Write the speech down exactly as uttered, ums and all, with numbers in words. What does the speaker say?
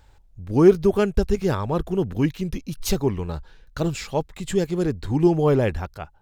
বইয়ের দোকানটা থেকে আমার কোনও বই কিনতে ইচ্ছা করল না কারণ সবকিছু একেবারে ধুলো ময়লায় ঢাকা।